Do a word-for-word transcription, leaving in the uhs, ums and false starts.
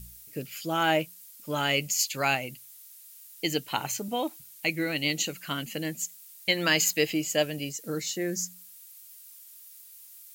could fly, glide, stride. Is it possible? I grew an inch of confidence in my spiffy seventies Earth shoes.